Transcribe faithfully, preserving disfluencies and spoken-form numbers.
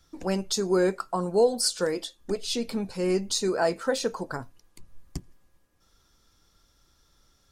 went to work on Wall Street, which she compared to a pressure cooker.